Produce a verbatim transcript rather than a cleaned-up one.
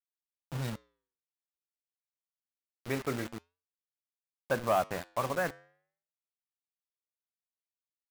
हुँ। बिल्कुल, बिल्कुल। सच बात है और पता है